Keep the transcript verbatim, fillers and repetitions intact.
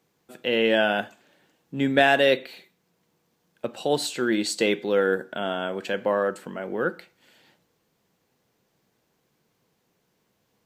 A uh, pneumatic upholstery stapler, uh, which I borrowed from my work.